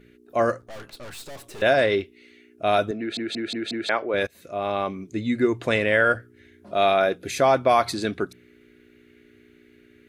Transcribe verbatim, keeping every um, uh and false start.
our our, our stuff today, uh, the new new new new new out with um, the Yugo Plein Air, uh, Pochade boxes in particular.